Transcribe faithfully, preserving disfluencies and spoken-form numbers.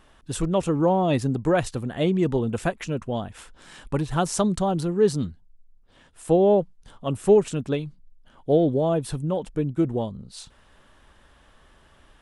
This would not arise in the breast of an amiable and affectionate wife, but it has sometimes arisen. For, unfortunately, all wives have not been good ones.